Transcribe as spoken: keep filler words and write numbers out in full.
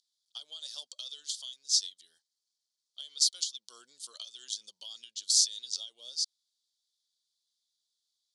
I want to help others find the Savior. I am especially burdened for others in the bondage of sin as I was.